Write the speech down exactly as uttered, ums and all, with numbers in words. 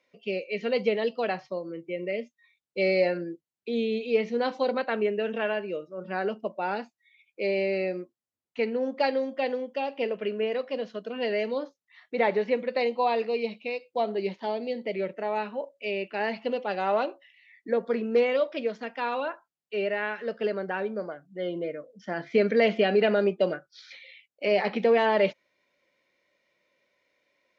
que eso les llena el corazón, ¿me entiendes? Em, y, y es una forma también de honrar a Dios, honrar a los papás, em, que nunca, nunca, nunca, que lo primero que nosotros le demos, mira, yo siempre tengo algo y es que cuando yo estaba en mi anterior trabajo, eh, cada vez que me pagaban, lo primero que yo sacaba era lo que le mandaba a mi mamá de dinero. O sea, siempre le decía, mira, mami, toma, eh, aquí te voy a dar esto.